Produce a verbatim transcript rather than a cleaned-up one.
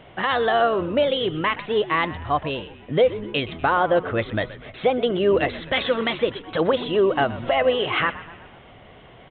Hello, Millie, Maxie, and Poppy. This is Father Christmas, sending you a special message to wish you a very happy...